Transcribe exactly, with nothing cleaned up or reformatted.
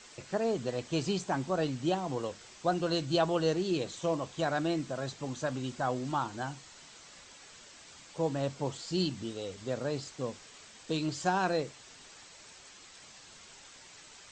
E credere che esista ancora il diavolo quando le diavolerie sono chiaramente responsabilità umana? Come è possibile, del resto, pensare